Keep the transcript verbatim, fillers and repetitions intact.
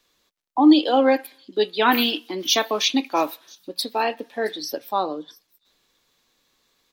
Only Ulrich, Budyonny and Shaposhnikov would survive the purges that followed.